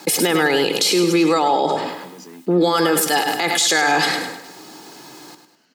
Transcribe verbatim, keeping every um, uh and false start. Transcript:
memory to re-roll one of the extra